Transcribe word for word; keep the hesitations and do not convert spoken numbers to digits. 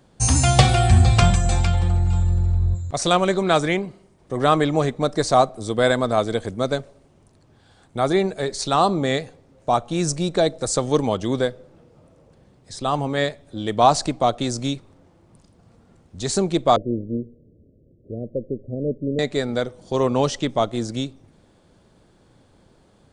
अस्सलाम वालेकुम नाजरीन, प्रोग्राम इल्म व हिकमत के साथ ज़ुबैर अहमद हाज़िर खिदमत है। नाजरीन, इस्लाम में पाकीज़गी का एक तसव्वुर मौजूद है। इस्लाम हमें लिबास की पाकीज़गी, जिस्म की पाकीज़गी, यहाँ तक कि खाने पीने के अंदर खुर व नोश की पाकीज़गी,